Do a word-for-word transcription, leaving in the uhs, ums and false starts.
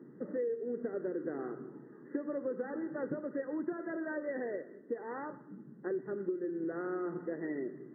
सबसे ऊंचा दर्जा, शुक्रगुजारी का सबसे ऊंचा दर्जा यह है कि आप अल्हम्दुलिल्लाह कहें।